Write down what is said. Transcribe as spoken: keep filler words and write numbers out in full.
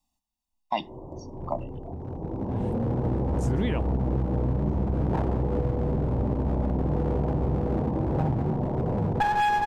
はい。彼には。ずるいな。